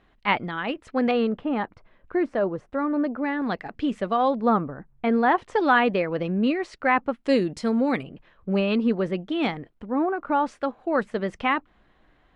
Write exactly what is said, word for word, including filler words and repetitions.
At nights, when they encamped, Crusoe was thrown on the ground like a piece of old lumber and left to lie there with a mere scrap of food till morning, when he was again thrown across the horse of his captor.